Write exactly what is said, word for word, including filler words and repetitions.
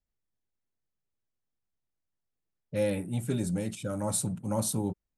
É, infelizmente, o nosso, o nosso